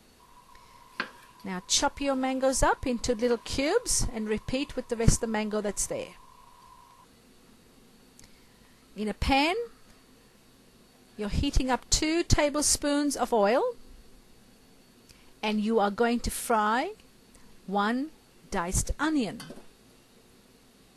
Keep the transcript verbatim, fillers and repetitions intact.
Now chop your mangoes up into little cubes and repeat with the rest of the mango that's there. In a pan, you're heating up two tablespoons of oil, and you are going to fry one diced onion.